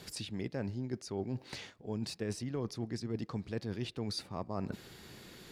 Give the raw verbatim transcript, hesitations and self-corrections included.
fünfzig Metern hingezogen und der Silozug ist über die komplette Richtungsfahrbahn